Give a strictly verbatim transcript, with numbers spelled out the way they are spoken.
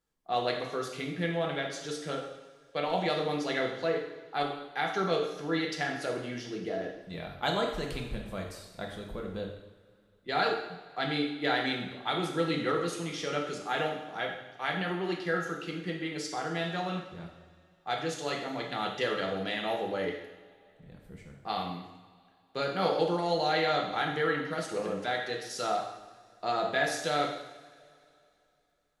uh, like the first Kingpin one, and that's just cause, but all the other ones, like I would play, I after about three attempts, I would usually get it. Yeah, I liked the Kingpin fights actually quite a bit. Yeah, I, I mean, yeah, I mean, I was really nervous when he showed up because I don't, I, I've never really cared for Kingpin being a Spider-Man villain. Yeah. I've just like, I'm like, nah, Daredevil, man, all the way. Yeah, for sure. Um, but no, overall, I, uh, I'm very impressed with it. In fact, it's uh, uh, best, uh,